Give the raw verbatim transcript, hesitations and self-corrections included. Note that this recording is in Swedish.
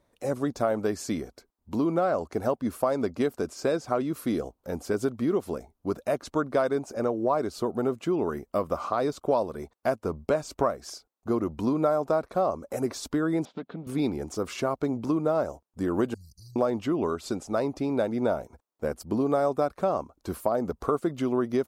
every time they see it. Blue Nile can help you find the gift that says how you feel and says it beautifully, with expert guidance and a wide assortment of jewelry of the highest quality at the best price. Go to blue nile dot com and experience the convenience of shopping Blue Nile, the original online jeweler since nineteen ninety-nine. That's blue nile dot com to find the perfect jewelry gift